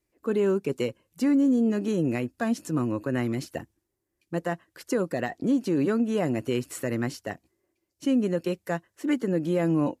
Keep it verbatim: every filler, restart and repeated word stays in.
これを受けてじゅうににんの議員が一般質問を行いました。また、区長からにじゅうよんぎあんが提出されました。審議の結果、すべての議案を